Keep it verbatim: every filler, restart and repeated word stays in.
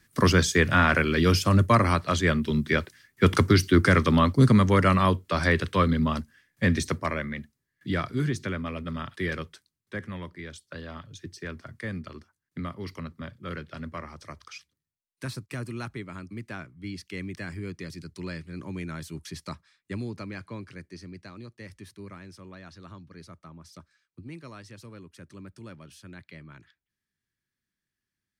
prosessien äärelle, joissa on ne parhaat asiantuntijat, jotka pystyy kertomaan, kuinka me voidaan auttaa heitä toimimaan entistä paremmin. Ja yhdistelemällä nämä tiedot teknologiasta ja sitten sieltä kentältä, niin mä uskon, että me löydetään ne parhaat ratkaisut. Tässä on käyty läpi vähän, mitä viisi G, mitä hyötyä siitä tulee ominaisuuksista ja muutamia konkreettisia, mitä on jo tehty Stora Ensolla ja siellä Hampurin satamassa. Mutta minkälaisia sovelluksia tulemme tulevaisuudessa näkemään?